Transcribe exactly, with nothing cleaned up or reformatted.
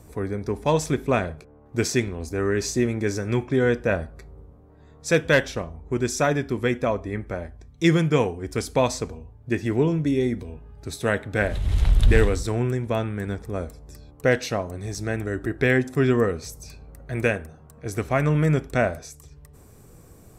for them to falsely flag the signals they were receiving as a nuclear attack, said Petrov, who decided to wait out the impact. Even though it was possible that he wouldn't be able to strike back, there was only one minute left. Petrov and his men were prepared for the worst, and then, as the final minute passed,